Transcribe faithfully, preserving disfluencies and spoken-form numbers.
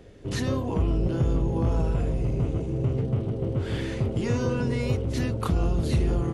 To wonder why you need to close your